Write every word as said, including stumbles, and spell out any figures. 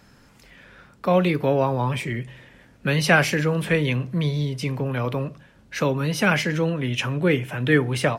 高丽国王王徐，门下侍中崔莹密议进攻辽东，守门下侍中李成桂反对无效，